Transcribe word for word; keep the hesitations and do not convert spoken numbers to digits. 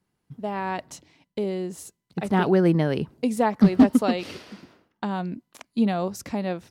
that is... It's I not think, willy-nilly. Exactly. That's like, um, you know, kind of